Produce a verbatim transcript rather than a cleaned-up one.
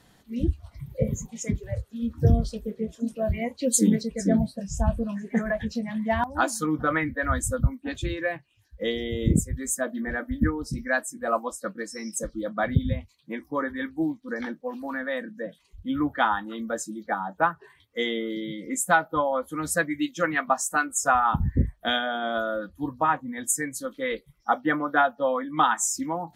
qui e se ti sei divertito, se ti è piaciuto averci o se sì, invece ti sì. abbiamo stressato non vedi l'ora che ce ne andiamo. Assolutamente no, è stato un piacere e siete stati meravigliosi, grazie della vostra presenza qui a Barile, nel cuore del Vulture, nel polmone verde in Lucania, in Basilicata. E è stato, sono stati dei giorni abbastanza eh, turbati, nel senso che abbiamo dato il massimo